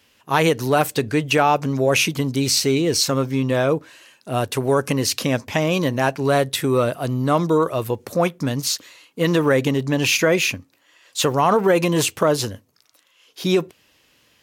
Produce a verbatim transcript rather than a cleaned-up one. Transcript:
I had left a good job in Washington, D C, as some of you know, uh, to work in his campaign, and that led to a, a number of appointments in the Reagan administration. So Ronald Reagan is president. He